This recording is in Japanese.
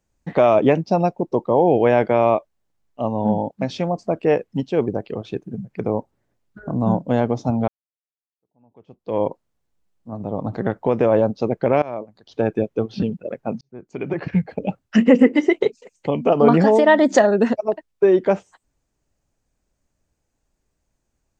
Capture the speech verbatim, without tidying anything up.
なんか、やんちゃな子とかを親が、あうん、の、週末だけ、日曜日だけ教えてるんだけど、あの、うん、親御さんが、この子ちょっと、なんだろう、なんか学校ではやんちゃだから、なんか鍛えてやってほしいみたいな感じで連れてくるから、本当あの、日任せら本れちゃう。からって生かす